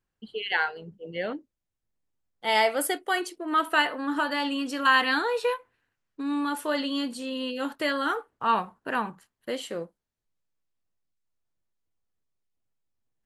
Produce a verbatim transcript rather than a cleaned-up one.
em geral, entendeu? É, aí você põe tipo uma, fa- uma rodelinha de laranja, uma folhinha de hortelã, ó, pronto, fechou.